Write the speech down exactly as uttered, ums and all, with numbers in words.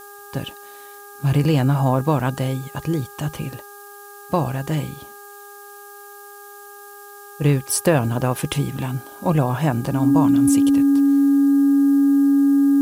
Marilena har bara dig att lita till. Bara dig. Rut stönade av förtvivlan och la händerna om barnansiktet.